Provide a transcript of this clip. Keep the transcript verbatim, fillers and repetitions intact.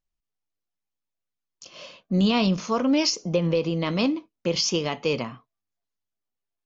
N'hi ha informes d'enverinament per ciguatera.